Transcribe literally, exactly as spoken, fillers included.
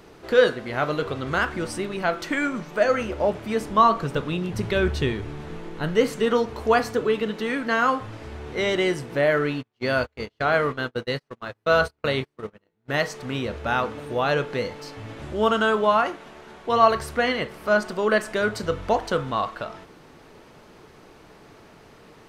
Because if you have a look on the map, you'll see we have two very obvious markers that we need to go to. And this little quest that we're going to do now, it is very jerkish. I remember this from my first playthrough and it messed me about quite a bit. Want to know why? Well, I'll explain it. First of all, let's go to the bottom marker.